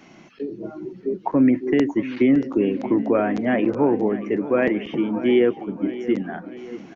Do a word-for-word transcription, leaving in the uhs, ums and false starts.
komite zishinzwe kurwanya ihohoterwa rishingiye ku gitsina